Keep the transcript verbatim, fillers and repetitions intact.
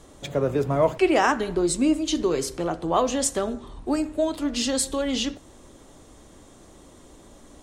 Cada vez maior. Criado em dois mil e vinte e dois pela atual gestão, o Encontro de Gestores de